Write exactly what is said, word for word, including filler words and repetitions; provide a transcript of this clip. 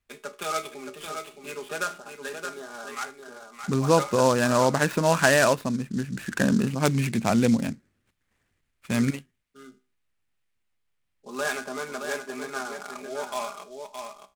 انت بتقرا دوكيومنتيشن كتير وكده فهتلاقي الدنيا معاك بالظبط. اه يعني هو بحس ان هو حياه اصلا، مش مش مش كان- مش الواحد مش بيتعلمه يعني، فاهمني؟ مم. والله انا اتمنى بجد ان انا وقع وقع